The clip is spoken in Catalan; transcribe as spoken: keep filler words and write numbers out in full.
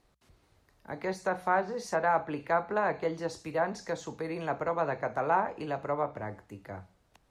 Aquesta fase serà aplicable a aquells aspirants que superin la prova de català i la prova pràctica.